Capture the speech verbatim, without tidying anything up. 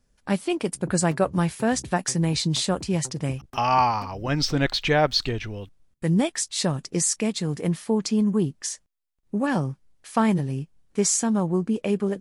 I think it's because I got my first vaccination shot yesterday. Ah, when's the next jab scheduled? The next shot is scheduled in fourteen weeks. Well, finally, this summer we'll be able